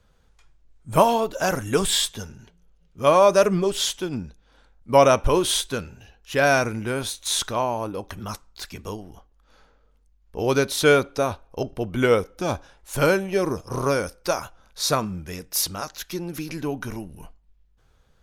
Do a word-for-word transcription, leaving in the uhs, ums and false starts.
Vad är lusten? Vad är musten? Bara pusten, kärnlöst skal och mattgebo. På det söta och på blöta följer röta, samvetsmatken vill då gro.